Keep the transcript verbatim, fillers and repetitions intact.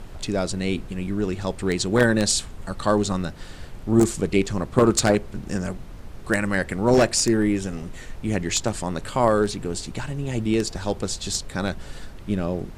two thousand eight, you know, you really helped raise awareness. Our car was on the roof of a Daytona prototype in the Grand American Rolex series, and you had your stuff on the cars. He goes, you got any ideas to help us just kind of, you know,